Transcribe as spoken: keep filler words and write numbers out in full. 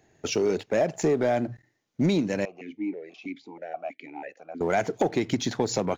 öt percében minden egyes bíró és hípszórán meg kell állítani az órát. Oké, okay, kicsit hosszabb a